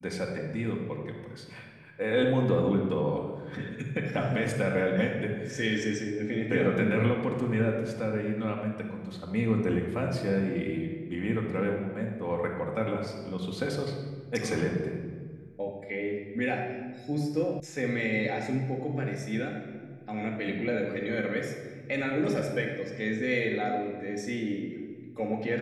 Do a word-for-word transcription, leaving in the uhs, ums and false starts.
desatendido porque pues el mundo adulto apesta realmente. Sí, sí, sí, definitivamente. Pero tener la oportunidad de estar ahí nuevamente con tus amigos de la infancia y vivir otra vez un momento o recordar las, los sucesos, excelente. Ok, mira, justo se me hace un poco parecida a una película de Eugenio Derbez en algunos aspectos, que es de la adultez y cómo quieres